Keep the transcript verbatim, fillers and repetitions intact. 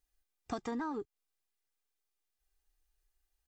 整う。